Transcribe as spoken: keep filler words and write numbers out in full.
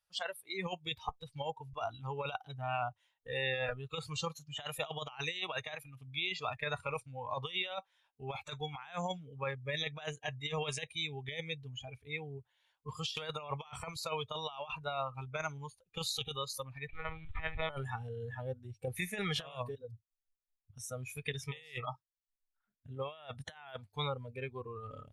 مش عارف ايه، هوب بيتحط في مواقف بقى اللي هو لا ده آه، بقسم شرطه مش عارف ايه قبض عليه، وبعد كده عرف انه في الجيش، وبعد كده دخلوه في مو- قضيه واحتاجوه معاهم، وبيبين لك بقى قد ايه هو ذكي وجامد ومش عارف ايه و... ويخش بقى يضرب أربعة خمسة ويطلع واحدة غلبانة من وسط قصة كده أصلا من الحاجات اللي أنا بحبها. الح- الحاجات دي كان في فيلم شبه اه كده، بس انا مش فاكر اسمه ايه الصراحه، اللي هو بتاع كونر ماجريجور.